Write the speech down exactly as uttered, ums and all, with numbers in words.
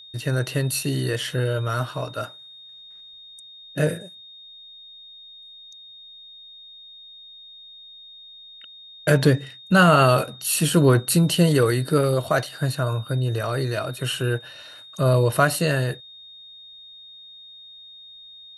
今天的天气也是蛮好的。哎哎，对，那其实我今天有一个话题很想和你聊一聊，就是，呃，我发现